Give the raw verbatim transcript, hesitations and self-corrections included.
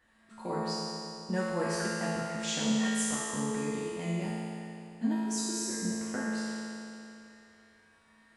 Of course, no voice could ever have shown that sparkling beauty, and yet none of us was certain at first.